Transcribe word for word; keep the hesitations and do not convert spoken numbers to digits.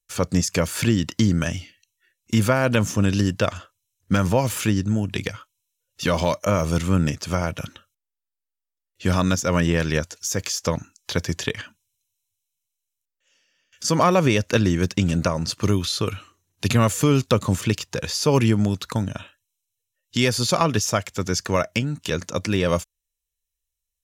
för att ni ska ha frid i mig. I världen får ni lida, men var fridmodiga. Jag har övervunnit världen. Johannes evangeliet sexton trettiotre. Som alla vet är livet ingen dans på rosor. Det kan vara fullt av konflikter, sorg och motgångar. Jesus har aldrig sagt att det ska vara enkelt att leva.